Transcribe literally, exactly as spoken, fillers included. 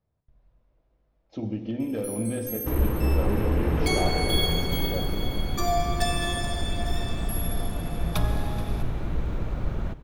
Zu Beginn der Runde setzt der Programmierung Start.